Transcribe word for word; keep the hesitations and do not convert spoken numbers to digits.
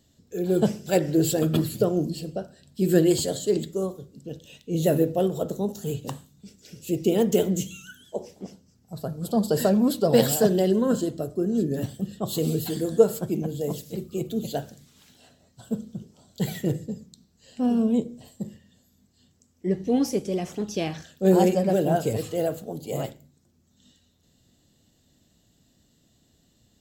le prêtre de Saint-Goustan, je sais pas, qui venait chercher le corps. Ils n'avaient pas le droit de rentrer. C'était interdit. À Saint-Goustan, c'était Saint-Goustan. Personnellement, hein. je n'ai pas connu. Hein. C'est M. Le Goff qui nous a expliqué tout ça. Ah oui. Le pont, c'était la frontière. Oui, ah, oui c'était la voilà, frontière. C'était la frontière. Ouais.